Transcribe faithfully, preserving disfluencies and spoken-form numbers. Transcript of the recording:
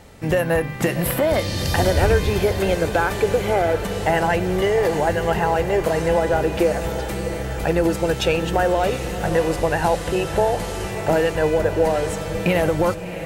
Then it didn't fit. And an energy hit me in the back of the head, and I knew, I don't know how I knew, but I knew I got a gift. I knew it was going to change my life. I knew it was going to help people, but I didn't know what it was. You know, the work